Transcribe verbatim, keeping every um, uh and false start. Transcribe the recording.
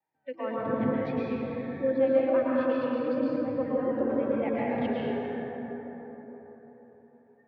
এটাই। কষ্ট জানাচ্ছি। তো যাই হোক আমি সেই জিনিসটা চেষ্টা করলাম তোমাদেরকে দেখানোর জন্য।